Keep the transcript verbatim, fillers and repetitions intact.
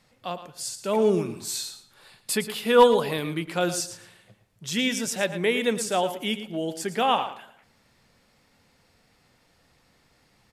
up stones to kill him because Jesus had made himself equal to God.